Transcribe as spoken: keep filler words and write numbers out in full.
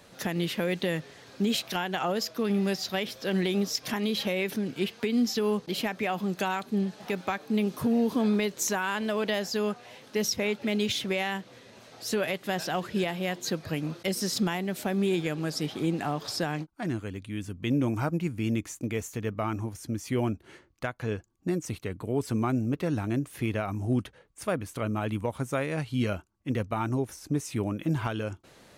kann ich heute nicht geradeaus gucken, ich muss rechts und links, kann ich helfen. Ich bin so, ich habe ja auch einen Garten, gebackenen Kuchen mit Sahne oder so. Das fällt mir nicht schwer, so etwas auch hierher zu bringen. Es ist meine Familie, muss ich Ihnen auch sagen. Eine religiöse Bindung haben die wenigsten Gäste der Bahnhofsmission. Dackel nennt sich der große Mann mit der langen Feder am Hut. Zwei bis dreimal die Woche sei er hier, in der Bahnhofsmission in Halle.